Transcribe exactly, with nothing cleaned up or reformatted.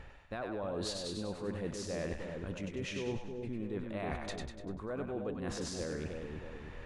That was, Snowford had said, a judicial, punitive act, regrettable but necessary.